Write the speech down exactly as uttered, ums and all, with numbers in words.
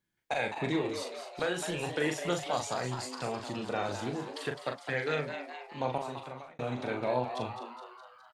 É, curioso. Mas assim, o preço das passagens que estão aqui no Brasil, você pa- pega uma passagem para Miami, para Europa.